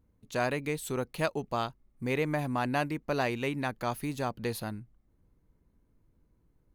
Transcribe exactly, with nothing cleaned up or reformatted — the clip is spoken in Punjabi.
ਵਿਚਾਰੇ ਗਏ ਸੁਰੱਖਿਆ ਉਪਾਅ ਮੇਰੇ ਮਹਿਮਾਨਾਂ ਦੀ ਭਲਾਈ ਲਈ ਨਾਕਾਫ਼ੀ ਜਾਪਦੇ ਸਨ।